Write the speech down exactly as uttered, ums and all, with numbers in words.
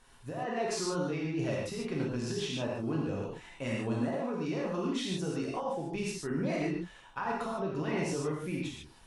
That excellent lady had taken a position at the window, and whenever the evolutions of the awful beast permitted, I caught a glance of her features.